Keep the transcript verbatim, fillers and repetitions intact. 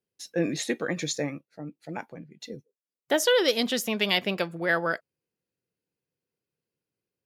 and super interesting from, from that point of view too. That's sort of the interesting thing, I think, of where we're